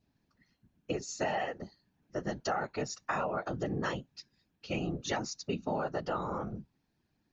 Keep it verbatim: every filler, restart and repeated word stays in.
It said that the darkest hour of the night came just before the dawn.